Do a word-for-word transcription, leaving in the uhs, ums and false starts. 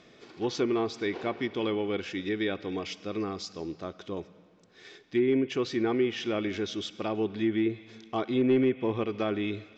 v osemnástej kapitole vo verši deviatom a štrnástom takto. Tým, čo si namýšľali, že sú spravodliví a inými pohrdali,